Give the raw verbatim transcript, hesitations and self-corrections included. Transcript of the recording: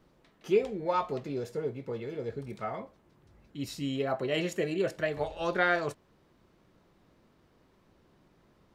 Qué guapo, tío. Esto lo equipo yo y lo dejo equipado. Y si apoyáis este vídeo os traigo otra...